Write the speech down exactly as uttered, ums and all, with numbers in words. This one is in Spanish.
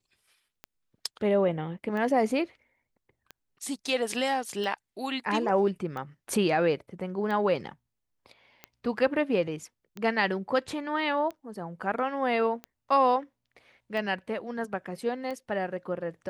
Pero bueno, ¿qué me vas a decir? Si quieres, le das la Ah, última. la última. Sí, a ver, te tengo una buena. ¿Tú qué prefieres? ¿Ganar un coche nuevo, o sea, un carro nuevo, o ganarte unas vacaciones para recorrer